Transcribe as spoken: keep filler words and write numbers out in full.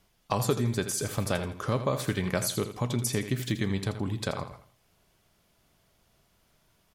Außerdem setzt er von seinem Körper für den Gastwirt potenziell giftige Metabolite ab.